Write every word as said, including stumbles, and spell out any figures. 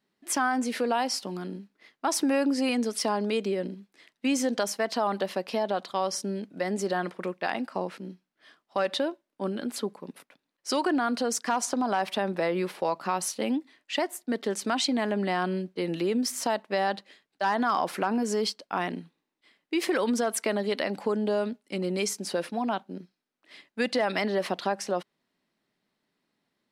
Zahlen Sie für Leistungen? Was mögen Sie in sozialen Medien? Wie sind das Wetter und der Verkehr da draußen, wenn Sie deine Produkte einkaufen? Heute und in Zukunft. Sogenanntes Customer Lifetime Value Forecasting schätzt mittels maschinellem Lernen den Lebenszeitwert deiner auf lange Sicht ein. Wie viel Umsatz generiert ein Kunde in den nächsten zwölf Monaten? Wird er am Ende der Vertragslaufzeit